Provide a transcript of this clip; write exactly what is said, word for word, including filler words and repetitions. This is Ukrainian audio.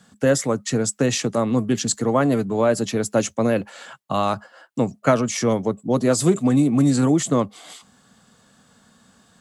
Тесла через те, що там ну більшість керування відбувається через тач-панель. А ну кажуть, що от, от я звик, мені мені зручно.